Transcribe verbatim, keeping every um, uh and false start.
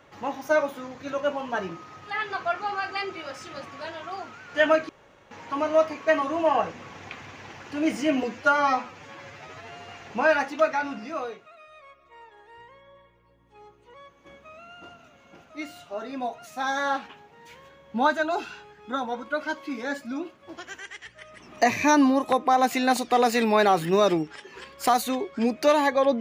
মই সঁচা কৈছো উকিলকে ফোন মাৰিম প্লান নকৰব মই প্লান দিবছি বস্তু নৰো তে মই তোমাৰ লগত থাকতে নৰো মই তুমি যি মুক্ত মই ৰাতিপুৱা গান উঠলি হয় ই সৰি মকসা মই জানো ব্ৰহ্মপুত্ৰ খাত ফিহে আছিলো এখন মোৰ কপাল আছিল না চতাল আছিল মই নাজনো আৰু চাচু মুত্তৰ সাগৰত